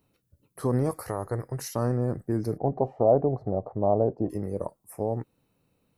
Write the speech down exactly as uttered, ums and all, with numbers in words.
Turnierkragen und -steine bilden Unterscheidungsmerkmale, die in ihrer Form